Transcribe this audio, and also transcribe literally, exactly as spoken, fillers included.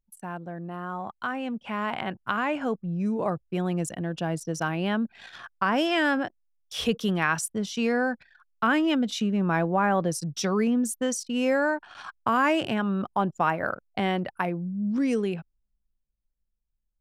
Sadler now. I am Kat, and I hope you are feeling as energized as I am. I am kicking ass this year. I am achieving my wildest dreams this year. I am on fire, and I really